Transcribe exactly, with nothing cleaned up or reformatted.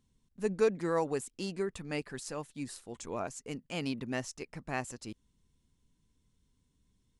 The good girl was eager to make herself useful to us in any domestic capacity.